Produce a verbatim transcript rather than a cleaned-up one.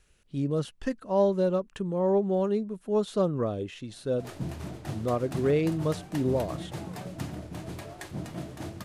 "He must pick all that up tomorrow morning before sunrise," she said. "Not a grain must be lost."